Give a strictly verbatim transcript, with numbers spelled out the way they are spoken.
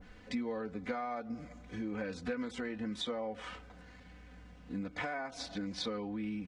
You are the God who has demonstrated himself in the past, and so we